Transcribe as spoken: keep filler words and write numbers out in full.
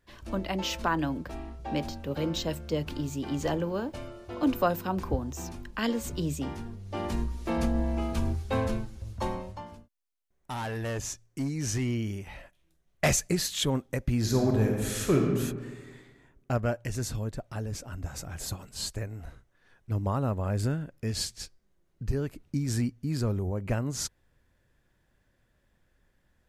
und Entspannung mit Dorin-Chef Dirk Easy Iserlohe und Wolfram Kons. Alles easy. Alles easy. Es ist schon Episode fünf, aber es ist heute alles anders als sonst, denn normalerweise ist Dirk Easy Iserlohe ganz